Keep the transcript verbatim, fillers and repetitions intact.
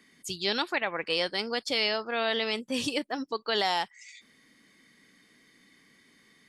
Si yo no fuera porque yo tengo H B O, probablemente yo tampoco la,